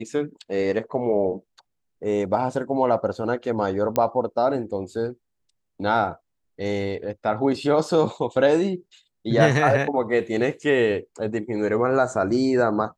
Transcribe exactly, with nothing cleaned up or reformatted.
dices, eh, eres como, eh, vas a ser como la persona que mayor va a aportar, entonces, nada, eh, estar juicioso, Freddy, y ya sabes como que tienes que eh, disminuir más la salida, más